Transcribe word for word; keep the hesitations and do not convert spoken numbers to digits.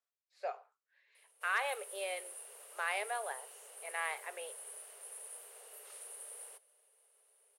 So, I am in my M L S, and I, I mean,